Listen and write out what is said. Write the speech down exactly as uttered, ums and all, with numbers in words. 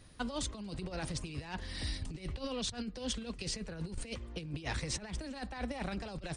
con motivo de la festividad de Todos los Santos, lo que se traduce en viajes. A las tres de la tarde arranca la operación